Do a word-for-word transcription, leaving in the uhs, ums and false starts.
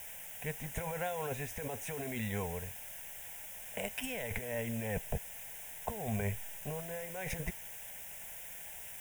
che ti troverà una sistemazione migliore. E chi è che è il N E P? Come? Non ne hai mai sentito?